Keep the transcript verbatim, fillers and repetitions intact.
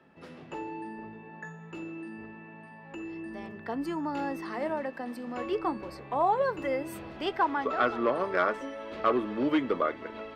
Then consumers, higher order consumer, decomposer. All of this, they come under... As long as I was moving the magnet.